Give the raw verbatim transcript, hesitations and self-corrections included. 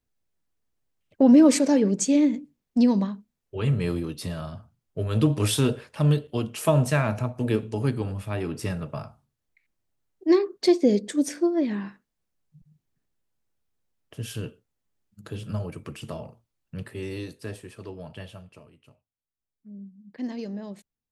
我没有收到邮件，你有吗？我也没有邮件啊，我们都不是他们，我放假他不给不会给我们发邮件的吧？那这得注册呀。这是，可是那我就不知道了，你可以在学校的网站上找一找。嗯，看到有没有